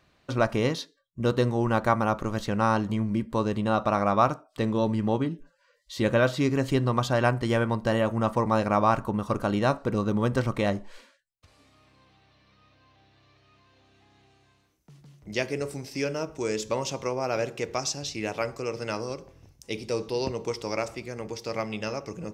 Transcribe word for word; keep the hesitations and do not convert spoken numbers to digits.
es la que es. No tengo una cámara profesional, ni un bípode, ni nada para grabar. Tengo mi móvil. Si el canal sigue creciendo más adelante ya me montaré alguna forma de grabar con mejor calidad, pero de momento es lo que hay. Ya que no funciona, pues vamos a probar a ver qué pasa si le arranco el ordenador. He quitado todo, no he puesto gráfica, no he puesto RAM ni nada porque no